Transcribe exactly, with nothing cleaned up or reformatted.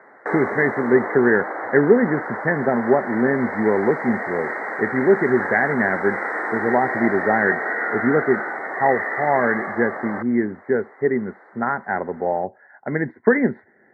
to his Major League career. It really just depends on what lens you are looking through. If you look at his batting average, there's a lot to be desired. If you look at how hard, Jesse, he is just hitting the snot out of the ball, I mean, it's pretty inspiring.